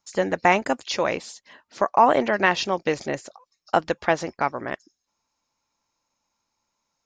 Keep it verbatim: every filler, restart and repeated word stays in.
the bank of choice for all international business of the present government.